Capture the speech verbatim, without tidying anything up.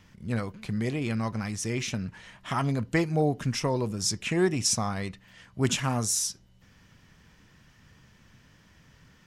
you know, committee and organization having a bit more control of the security side, which has